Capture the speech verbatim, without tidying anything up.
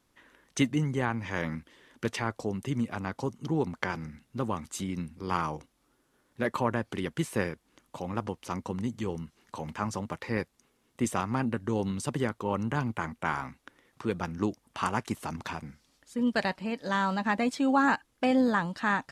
จิตวิญญาณแห่งประชาคมที่มีอนาคตร่วมกันระหว่างจีนลาวและข้อได้เปรียบพิเศษของระบบสังคมนิยมของทั้งสองประเทศที่สามารถระดมทรัพยากรด้านต่างๆเพื่อบรรลุภารกิจสำคัญซึ่งประเทศลาวนะคะได้ชื่อว่าเป็นหลังคา